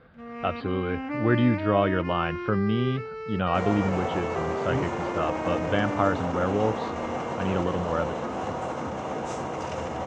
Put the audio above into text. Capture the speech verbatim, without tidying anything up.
Absolutely. Where do you draw your line? For me, you know, I believe in witches and psychics and stuff, but vampires and werewolves, I need a little more evidence.